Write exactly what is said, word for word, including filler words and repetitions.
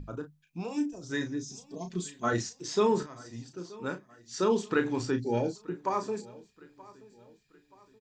Muitas vezes esses próprios pais são os racistas, né? São os preconceituosos que passam